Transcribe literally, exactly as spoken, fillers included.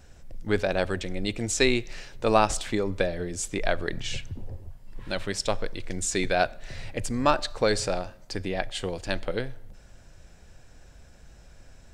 with that averaging. And you can see the last field there is the average. Now if we stop it, you can see that it's much closer to the actual tempo